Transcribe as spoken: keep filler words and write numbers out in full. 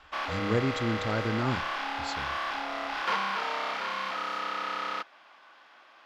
I'm ready to untie the knot, he said.